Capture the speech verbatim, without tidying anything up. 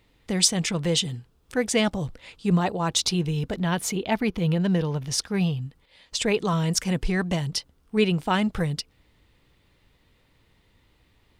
Their central vision. For example, you might watch T V but not see everything in the middle of the screen. Straight lines can appear bent. Reading fine print